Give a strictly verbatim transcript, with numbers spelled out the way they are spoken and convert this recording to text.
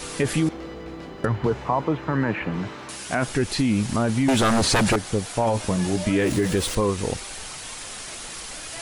If you, with Papa's permission, after tea, my views on the subject of Falkland will be at your disposal.